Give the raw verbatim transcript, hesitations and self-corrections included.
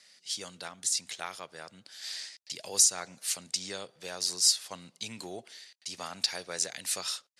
hier und da ein bisschen klarer werden. Die Aussagen von dir versus von Ingo, die waren teilweise einfach